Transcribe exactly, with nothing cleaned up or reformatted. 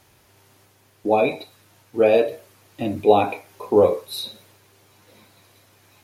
White, red and black groats.